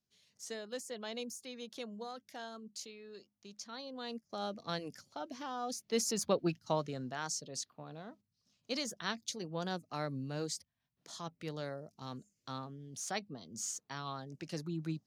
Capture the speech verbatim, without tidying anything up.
So listen, my name's Stevie Kim. Welcome to the Italian Wine Club on Clubhouse. This is what we call the Ambassador's Corner. It is actually one of our most popular um, um, segments on because we re-